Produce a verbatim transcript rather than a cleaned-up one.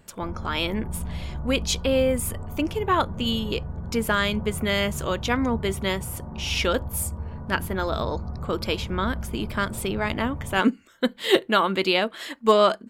one clients, which is thinking about the design business or general business shoulds. That's in a little quotation marks that you can't see right now because I'm not on video, but